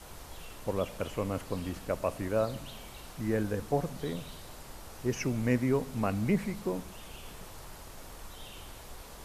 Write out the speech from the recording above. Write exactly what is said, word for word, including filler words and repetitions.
por las personas con discapacidad, y el deporte es un medio magnífico